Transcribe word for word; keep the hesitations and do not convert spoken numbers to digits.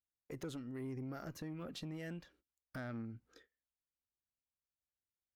it doesn't really matter too much in the end. Um,